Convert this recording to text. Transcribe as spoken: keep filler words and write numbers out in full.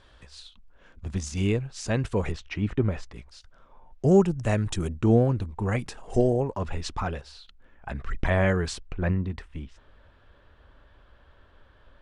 The vizier sent for his chief domestics, ordered them to adorn the great hall of his palace, and prepare a splendid feast.